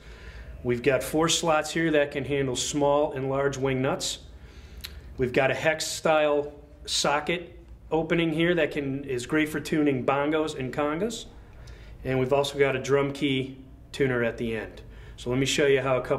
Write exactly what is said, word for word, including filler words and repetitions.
We've got four slots here that can handle small and large wing nuts. We've got a hex style socket opening here that can is great for tuning bongos and congas. And we've also got a drum key tuner at the end. So let me show you how a couple